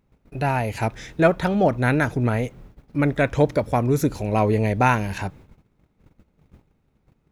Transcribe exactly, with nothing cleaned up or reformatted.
ได้ครับ แล้วทั้งหมดนั้นน่ะคุณไม้มันกระทบกับความรู้สึกของเรายังไงบ้างอะครับ